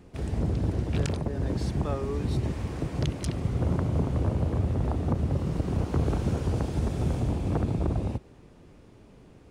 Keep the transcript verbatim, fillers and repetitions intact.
that's been exposed.